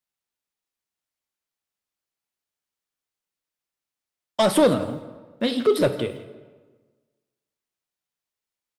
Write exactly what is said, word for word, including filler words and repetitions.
あ、そうなの？え、いくつだっけ？